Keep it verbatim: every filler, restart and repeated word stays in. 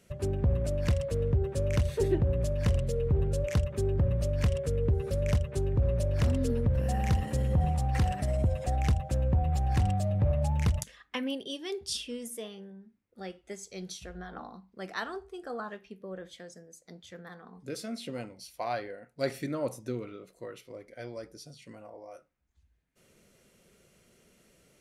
I mean, even choosing like this instrumental, like I don't think a lot of people would have chosen this instrumental. This instrumental is fire. Like if you know what to do with it, of course, but like I like this instrumental a lot.